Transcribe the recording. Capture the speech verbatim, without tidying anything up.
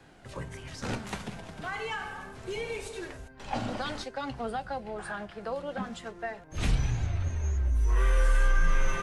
Meryem, biri düştü. Buradan çıkan koza kabuğu sanki doğrudan çöpe.